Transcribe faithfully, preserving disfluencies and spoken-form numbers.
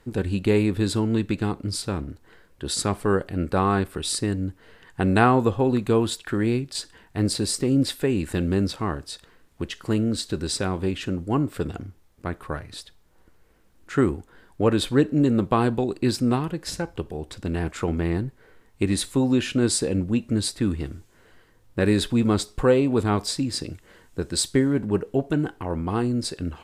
that he gave his only begotten Son to suffer and die for sin, and now the Holy Ghost creates and sustains faith in men's hearts, which clings to the salvation won for them by Christ. True, what is written in the Bible is not acceptable to the natural man. It is foolishness and weakness to him. That is, we must pray without ceasing, that the Spirit would open our minds and